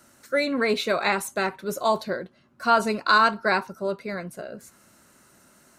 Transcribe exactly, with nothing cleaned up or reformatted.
Screen ratio aspect was altered, causing odd graphical appearances.